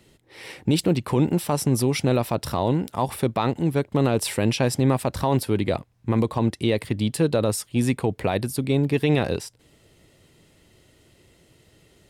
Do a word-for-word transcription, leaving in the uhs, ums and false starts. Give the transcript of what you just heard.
Nicht nur die Kunden fassen so schneller Vertrauen, auch für Banken wirkt man als Franchise-Nehmer vertrauenswürdiger. Man bekommt eher Kredite, da das Risiko, pleite zu gehen, geringer ist.